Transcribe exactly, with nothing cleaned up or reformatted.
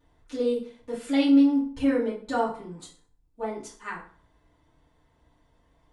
The flaming pyramid darkened, went out.